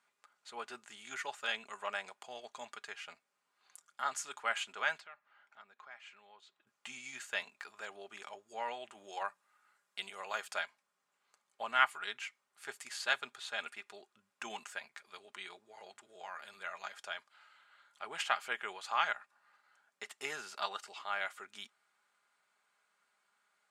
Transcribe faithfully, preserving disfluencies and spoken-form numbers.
So I did the usual thing of running a poll competition. Answer the question to enter, and the question was, do you think there will be a world war in your lifetime? On average, fifty-seven percent of people don't think there will be a world war in their lifetime. I wish that figure was higher. It is a little higher for geeks.